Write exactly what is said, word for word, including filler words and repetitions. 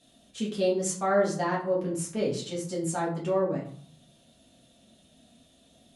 She came as far as that open space just inside the doorway.